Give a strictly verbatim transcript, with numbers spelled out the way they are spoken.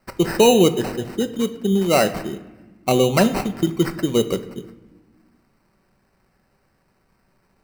Стосовуватися хитрої оптимізації, але в меншій кількості випадків.